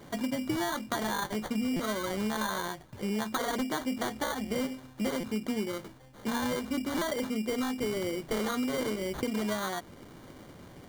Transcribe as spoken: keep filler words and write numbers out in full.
arquitectura, para definirlo en unas una palabritas, se trata de, del futuro. Y el futuro es un tema que este nombre siempre me ha